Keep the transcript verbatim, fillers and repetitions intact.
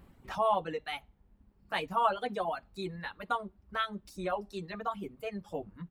ท่อไปเลยไปใส่ท่อแล้วก็หยอดกินอ่ะไม่ต้องนั่งเคี้ยวกินไม่ต้องเห็นเส้นผม